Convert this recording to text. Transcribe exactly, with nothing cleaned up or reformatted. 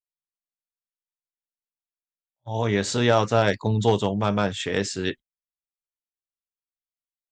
哦，也是要在工作中慢慢学习。